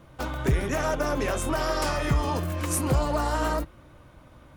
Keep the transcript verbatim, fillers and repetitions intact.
Ты рядом, я знаю, снова